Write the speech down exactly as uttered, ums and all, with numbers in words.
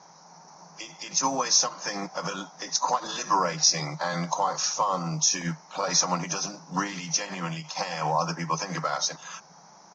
it's always something of a, it's quite liberating and quite fun to play someone who doesn't really genuinely care what other people think about him.